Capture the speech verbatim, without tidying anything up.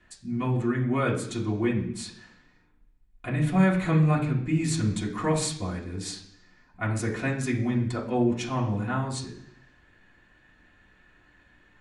mouldering words to the winds. And if I have come like a besom to cross spiders, and as a cleansing wind to old charnel houses,